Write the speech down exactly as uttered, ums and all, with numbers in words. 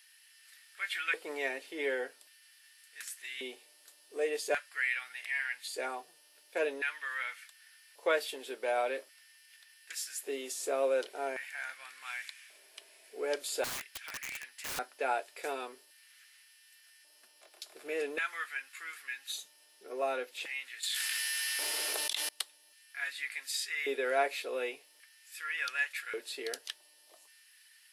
What you're looking at here is the latest upgrade on the Aran cell. I've had a number of questions about it. This is the cell that I have on my website, hydrogen tap dot com. I've made a number of improvements, a lot of changes. As you can see, there are actually three electrodes here.